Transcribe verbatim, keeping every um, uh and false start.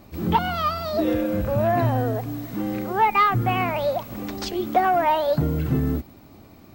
Hey! Ooh, what a berry. She's going.